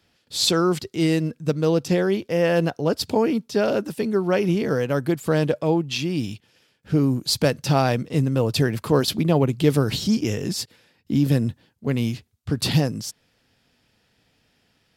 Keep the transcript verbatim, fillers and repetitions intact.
served in the military. And let's point uh, the finger right here at our good friend O G, who spent time in the military. And of course, we know what a giver he is, even when he pretends.